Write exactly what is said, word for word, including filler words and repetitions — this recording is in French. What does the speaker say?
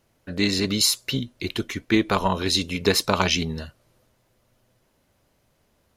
des hélices π est occupée par un résidu d'asparagine.